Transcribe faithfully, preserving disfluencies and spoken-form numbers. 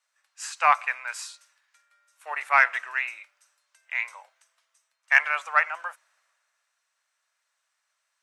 stuck in this forty-five degree angle. And it has the right number of